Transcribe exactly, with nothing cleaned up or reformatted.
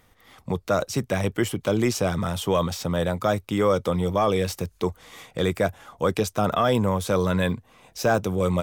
Mutta sitä ei pystytä lisäämään Suomessa. Meidän kaikki joet on jo valjastettu. Eli oikeastaan ainoa sellainen säätövoima,